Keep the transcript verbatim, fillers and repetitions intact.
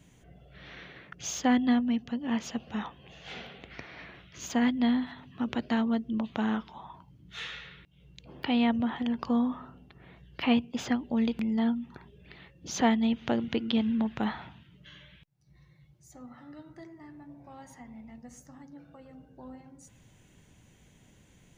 Sana may pag-asa pa. Sana mapatawad mo pa ako. Kaya mahal ko, kahit isang ulit lang, sana'y pagbigyan mo pa. So hanggang doon lamang po. Sana nagustuhan niyo po yung poems.